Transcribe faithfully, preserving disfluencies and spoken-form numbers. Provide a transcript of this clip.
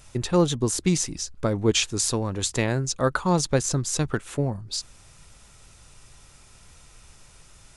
intelligible species by which the soul understands are caused by some separate forms.